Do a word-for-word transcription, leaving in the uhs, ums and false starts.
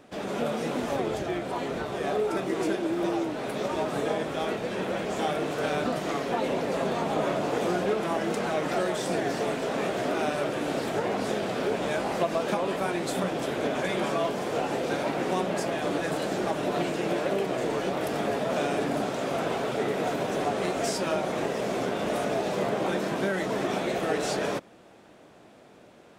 A couple of Vanning's friends have been being involved with that. One's now left the company. Um, it's uh, very, very sad.